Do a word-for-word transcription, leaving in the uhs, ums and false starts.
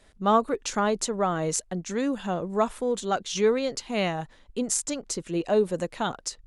Margaret tried to rise and drew her ruffled, luxuriant hair instinctively over the cut.